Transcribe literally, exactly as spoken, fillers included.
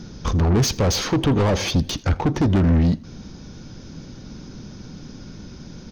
dans l'espace photographique à côté de lui.